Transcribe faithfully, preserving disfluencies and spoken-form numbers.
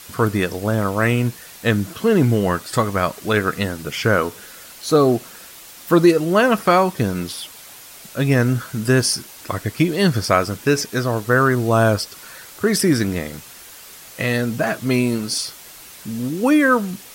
for the Atlanta Reign, and plenty more to talk about later in the show. So, for the Atlanta Falcons, again, this, like I keep emphasizing, this is our very last preseason game. And that means we're